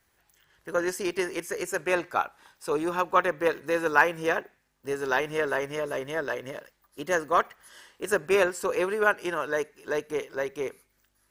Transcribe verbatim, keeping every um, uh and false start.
because you see it is it's a, it's a bell curve. So you have got a bell, there is a line here, there is a line here, line here, line here, line here. It has got, it's a bell. So everyone, you know, like like a like a